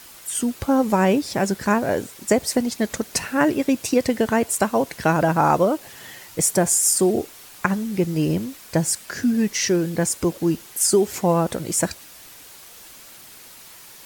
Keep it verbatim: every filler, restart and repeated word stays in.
super weich. Also gerade, selbst wenn ich eine total irritierte, gereizte Haut gerade habe, ist das so angenehm. Das kühlt schön, das beruhigt sofort. Und ich sage,